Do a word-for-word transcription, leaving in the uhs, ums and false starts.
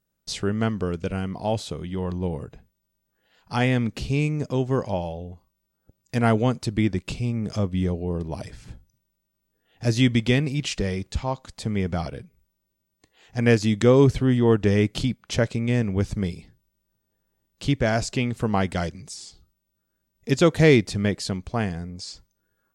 remember that I am also your Lord. I am king over all, and I want to be the king of your life. As you begin each day, talk to me about it. And as you go through your day, keep checking in with me. Keep asking for my guidance. It's okay to make some plans,